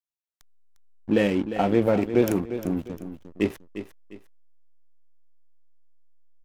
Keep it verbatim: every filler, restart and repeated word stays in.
Lei aveva ripreso il punto e